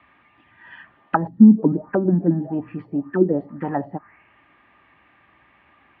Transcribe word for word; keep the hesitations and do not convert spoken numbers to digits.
Pasó por todas las vicisitudes de la